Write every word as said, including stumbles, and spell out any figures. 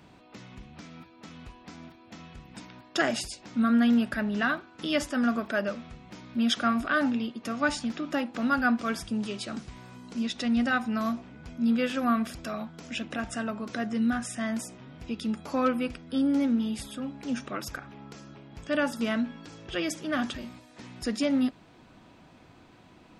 Cześć, mam na imię Kamila i jestem logopedą. Mieszkam w Anglii i to właśnie tutaj pomagam polskim dzieciom. Jeszcze niedawno nie wierzyłam w to, że praca logopedy ma sens w jakimkolwiek innym miejscu niż Polska. Teraz wiem, że jest inaczej. Codziennie